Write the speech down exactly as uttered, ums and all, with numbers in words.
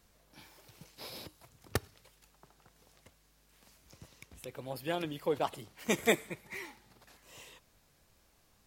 Ça commence bien, le micro est parti.